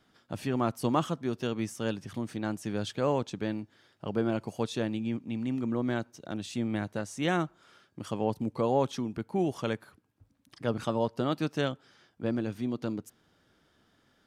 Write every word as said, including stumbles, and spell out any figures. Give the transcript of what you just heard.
הפירמה הצומחת ביותר בישראל לתכנון פיננסי והשקעות, שבין הרבה מהלקוחות שלה נמנים גם לא מעט אנשים מהתעשייה, מחברות מוכרות שהונפקו, חלק גם מחברות קטנות יותר, והם מלווים אותם בצ...